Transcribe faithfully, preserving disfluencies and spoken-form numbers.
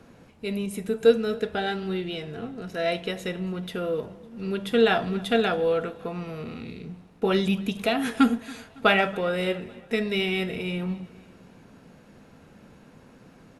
En institutos no te pagan muy bien, ¿no? O sea, hay que hacer mucho, mucho la, mucha labor como política para poder tener eh, un